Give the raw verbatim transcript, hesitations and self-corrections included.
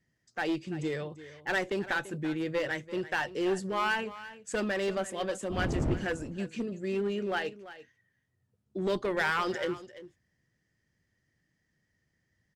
that you can do. And I think that's the beauty of it. And I think that is why so many of us love it so much, is because you can really like look around and